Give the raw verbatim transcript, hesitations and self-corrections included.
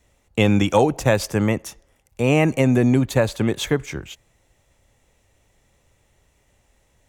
in the Old Testament and in the New Testament scriptures.